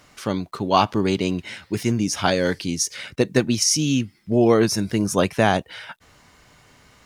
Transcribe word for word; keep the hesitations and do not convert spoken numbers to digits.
from cooperating within these hierarchies, that, that we see wars and things like that.